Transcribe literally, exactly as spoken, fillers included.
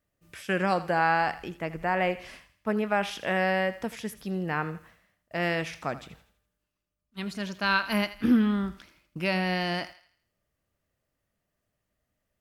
przyroda i tak dalej, ponieważ to wszystkim nam szkodzi. Ja myślę, że ta... E, ge,